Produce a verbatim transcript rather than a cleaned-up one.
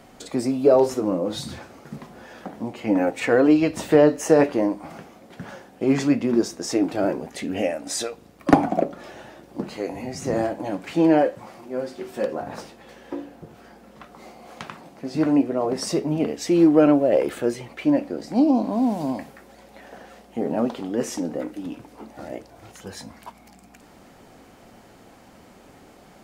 because he yells the most. Okay, now Charlie gets fed second. I usually do this at the same time with two hands, so. Okay, and here's that. Now Peanut, you always get fed last. Because you don't even always sit and eat it. See, you run away. Fuzzy Peanut goes, mm-hmm. Here, now we can listen to them eat. Alright, let's listen.